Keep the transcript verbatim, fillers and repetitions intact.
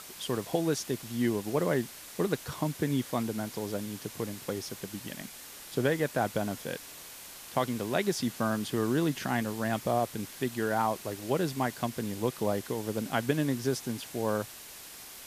sort of holistic view of what do I, what are the company fundamentals I need to put in place at the beginning. So they get that benefit. Talking to legacy firms who are really trying to ramp up and figure out, like, what does my company look like over the, I've been in existence for